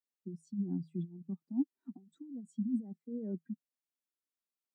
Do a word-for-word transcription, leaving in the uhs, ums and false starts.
C'est aussi un sujet important. En tout, la Civis a fait, heu, plus